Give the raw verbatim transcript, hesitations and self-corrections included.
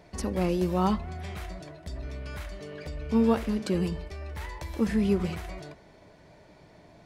to where you are, or what you're doing, or who you're with.